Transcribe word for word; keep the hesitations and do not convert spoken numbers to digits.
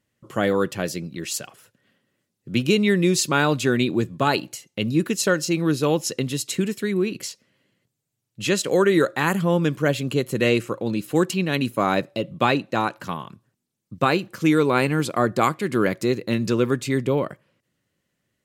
prioritizing yourself. Begin your new smile journey with Byte, and you could start seeing results in just two to three weeks. Just order your at-home impression kit today for only fourteen ninety-five at byte dot com. Byte clear liners are doctor-directed and delivered to your door.